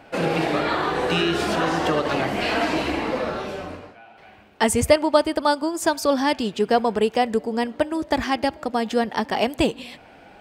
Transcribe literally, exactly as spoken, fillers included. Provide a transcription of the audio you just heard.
lebih Pak di seluruh Jawa Tengah. Asisten Bupati Temanggung Samsul Hadi juga memberikan dukungan penuh terhadap kemajuan A K M T.